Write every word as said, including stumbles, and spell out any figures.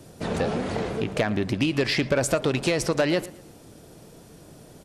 Il cambio di leadership era stato richiesto dagli